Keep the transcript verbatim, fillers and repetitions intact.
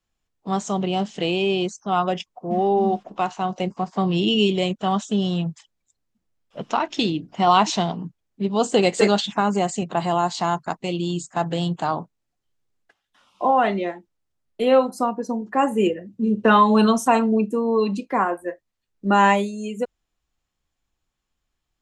uma sombrinha fresca, uma água de coco, passar um tempo com a família. Então, assim, eu tô aqui, relaxando. E você, o que é que você gosta de fazer, assim, pra relaxar, ficar feliz, ficar bem e tal? Olha, eu sou uma pessoa muito caseira, então eu não saio muito de casa. Mas